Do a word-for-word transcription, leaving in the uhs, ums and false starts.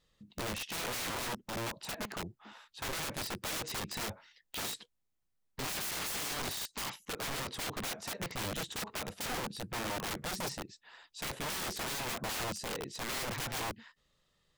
you know, students are, are not technical, so they have this ability to just the stuff that they want to talk about technically, and just talk about the furtherance of building great businesses. So for me, it's around that mindset. It's around having